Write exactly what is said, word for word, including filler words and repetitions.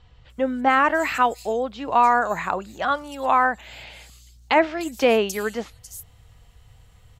No matter how old you are or how young you are, every day you're just